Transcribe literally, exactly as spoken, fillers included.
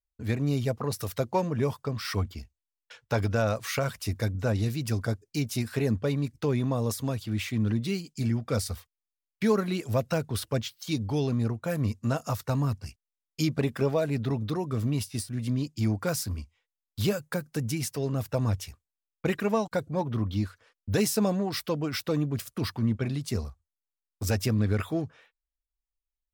Вернее, я просто в таком легком шоке. Тогда в шахте, когда я видел, как эти хрен пойми кто и мало смахивающие на людей или укасов, перли в атаку с почти голыми руками на автоматы и прикрывали друг друга вместе с людьми и укасами, я как-то действовал на автомате. Прикрывал как мог других, да и самому, чтобы что-нибудь в тушку не прилетело. Затем наверху